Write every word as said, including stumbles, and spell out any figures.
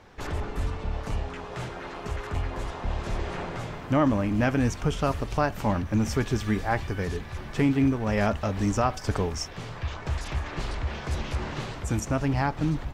Normally, Nevin is pushed off the platform and the switch is reactivated, changing the layout of these obstacles. Since nothing happened,